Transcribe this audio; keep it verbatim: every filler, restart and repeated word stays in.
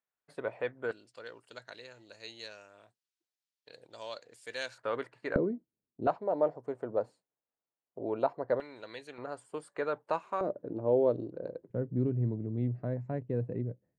بس باحب الطريقة اللي قُلت لك عليها اللي هي اللي هو الفراخ توابل كتير أوي، لحمة ملح وفلفل بس، واللحمة كمان لمّا ينزل منها الصوص كده بتاعها اللي هو ال مش عارف بيقولوا الهيموجلوبين حاجة حاجة كده تقريبًا.